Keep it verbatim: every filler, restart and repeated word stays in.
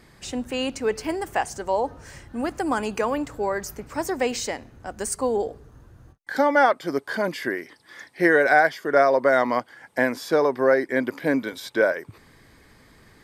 fee to attend the festival, and with the money going towards the preservation of the school. Come out to the country here at Ashford, Alabama, and celebrate Independence Day.